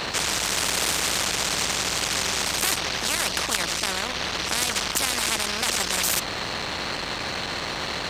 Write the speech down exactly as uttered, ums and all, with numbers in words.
You're a queer fellow. I've done had enough of this.